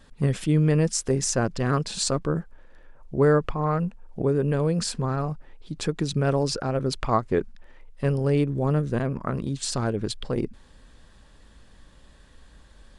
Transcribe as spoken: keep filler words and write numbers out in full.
In a few minutes they sat down to supper, whereupon, with a knowing smile, he took his medals out of his pocket and laid one of them on each side of his plate.